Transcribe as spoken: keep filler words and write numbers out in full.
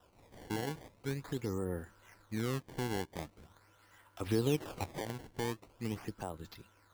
Flow into the river near Kurokan, a village of Flensburg municipality.